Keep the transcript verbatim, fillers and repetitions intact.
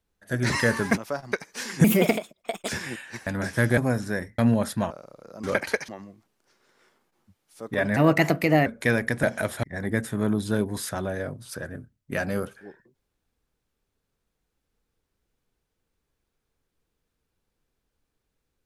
محتاج الكاتب انا فاهم. يعني محتاج اكتبها ازاي افهمه واسمعه انا دلوقتي. فاهم عموما. يعني فكنت هو كتب كده. كده كده افهم، يعني جت في باله ازاي يبص عليا، بص يعني يعني و-